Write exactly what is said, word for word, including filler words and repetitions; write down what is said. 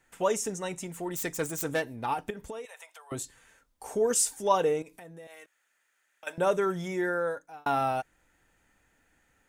Twice since nineteen forty-six has this event not been played. I think there was course flooding, and then another year, uh,